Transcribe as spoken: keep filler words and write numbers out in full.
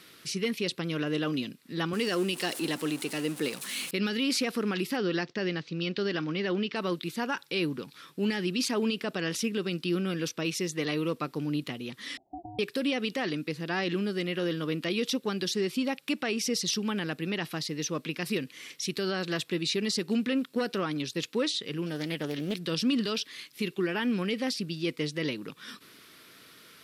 Presidencia española de la Unión, la moneda única y la política de empleo. En Madrid se ha formalizado el acta de nacimiento de la moneda única bautizada euro, una divisa única para el siglo veintiuno en los países de la Europa comunitaria. La trayectoria vital empezará el uno de enero del noventa y ocho cuando se decida qué países se suman a la primera fase de su aplicación. Si todas las previsiones se cumplen, cuatro años después, el uno de enero del dos mil dos, circularán monedas y billetes del euro.